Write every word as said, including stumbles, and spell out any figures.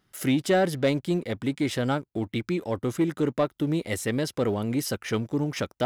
Freecharge banking ऍप्लिकेशनाक OTP autofill करपाक तुमी SMS परवानगी सक्षम करूंक शकता?